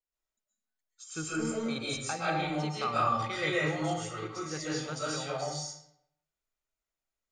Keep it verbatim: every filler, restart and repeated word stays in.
Ce fonds est alimenté par un prélèvement sur les cotisations d'assurance.